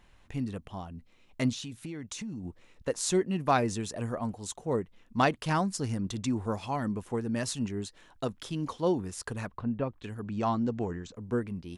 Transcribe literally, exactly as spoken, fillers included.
depended upon, and she feared, too, that certain advisers at her uncle's court might counsel him to do her harm before the messengers of King Clovis could have conducted her beyond the borders of Burgundy.